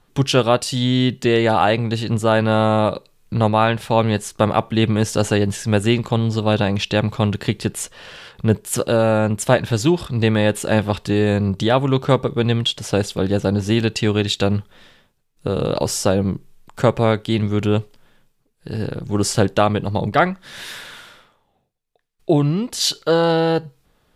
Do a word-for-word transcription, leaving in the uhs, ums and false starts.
Bucciarati, der ja eigentlich in seiner normalen Form jetzt beim Ableben ist, dass er jetzt nichts mehr sehen konnte und so weiter, eigentlich sterben konnte, kriegt jetzt eine, äh, einen zweiten Versuch, in dem er jetzt einfach den Diavolo-Körper übernimmt. Das heißt, weil ja seine Seele theoretisch dann äh, aus seinem Körper gehen würde, äh, wurde es halt damit nochmal umgangen. Und äh,